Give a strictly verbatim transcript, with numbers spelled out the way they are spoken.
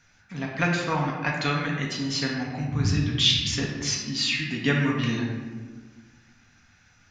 La plateforme Atom est initialement composée de chipsets issus des gammes mobiles.